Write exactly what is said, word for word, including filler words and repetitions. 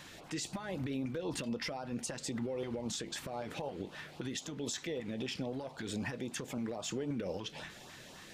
Despite being built on the tried and tested Warrior one sixty-five hull, with its double skate and additional lockers and heavy toughened glass windows,